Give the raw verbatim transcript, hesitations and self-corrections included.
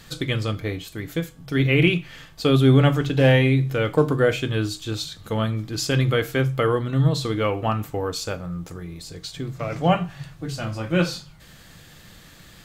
This begins on page three eighty. So as we went over today, the chord progression is just going descending by fifth by Roman numerals. So we go one, four, seven, three, six, two, five, one, which sounds like this.